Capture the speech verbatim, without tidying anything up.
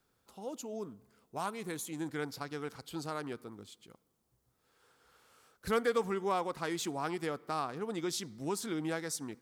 더 좋은 왕이 될 수 있는 그런 자격을 갖춘 사람이었던 것이죠. 그런데도 불구하고 다윗이 왕이 되었다. 여러분, 이것이 무엇을 의미하겠습니까?